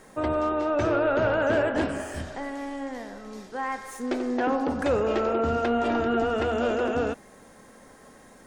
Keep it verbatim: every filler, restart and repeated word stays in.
And that's no good.